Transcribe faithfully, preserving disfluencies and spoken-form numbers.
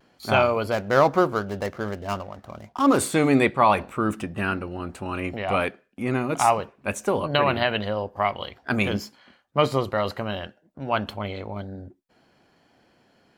So um, was that barrel proof, or did they proof it down to one twenty? I'm assuming they probably proofed it down to one twenty, yeah. but, you know, it's, I would, that's still up. Knowing Heaven Hill, probably. I mean, because most of those barrels come in at one twenty-eight, one